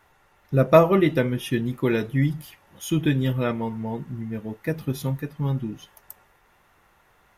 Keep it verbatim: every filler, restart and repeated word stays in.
La parole est à Monsieur Nicolas Dhuicq, pour soutenir l'amendement numéro quatre cent quatre-vingt-douze.